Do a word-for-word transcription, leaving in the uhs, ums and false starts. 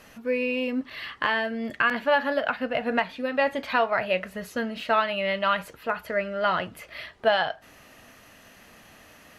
room, um, and I feel like I look like a bit of a mess. You won't be able to tell right here because the sun is shining in a nice flattering light, but